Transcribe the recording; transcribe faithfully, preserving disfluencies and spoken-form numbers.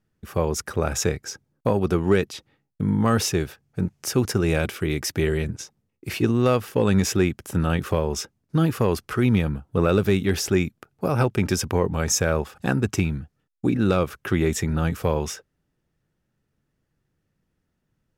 follows classics, all with a rich, immersive, and totally ad-free experience. If you love falling asleep to Nightfalls, Nightfalls Premium will elevate your sleep while helping to support myself and the team. We love creating Nightfalls.